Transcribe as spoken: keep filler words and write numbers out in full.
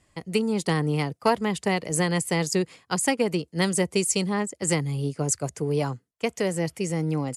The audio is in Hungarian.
Dinnyés Dániel karmester, zeneszerző, a Szegedi Nemzeti Színház zenei igazgatója. kétezer-tizennyolc